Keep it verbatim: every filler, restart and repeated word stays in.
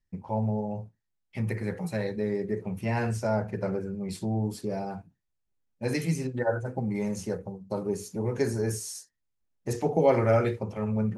como gente que se pasa de, de, de confianza, que tal vez es muy sucia. Es difícil llevar esa convivencia, como tal vez. Yo creo que es, es, es poco valorable encontrar un buen